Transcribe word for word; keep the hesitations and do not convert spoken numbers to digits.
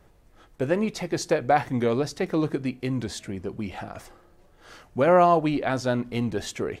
But then you take a step back and go, let's take a look at the industry that we have. Where are we as an industry?